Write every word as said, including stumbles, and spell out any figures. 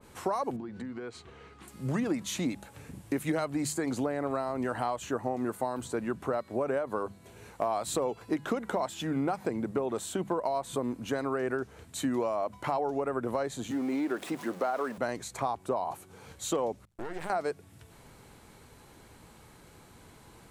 probably do this really cheap. If you have these things laying around your house, your home, your farmstead, your prep, whatever. Uh, so it could cost you nothing to build a super awesome generator to uh, power whatever devices you need or keep your battery banks topped off. So there you have it.